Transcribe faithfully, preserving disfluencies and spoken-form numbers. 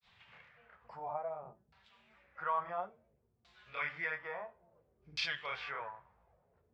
구하라. 그러면 너희에게 주실 것이요